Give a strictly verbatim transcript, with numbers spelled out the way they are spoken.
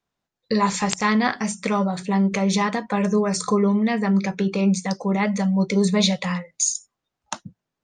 La façana es troba flanquejada per dues columnes amb capitells decorats amb motius vegetals.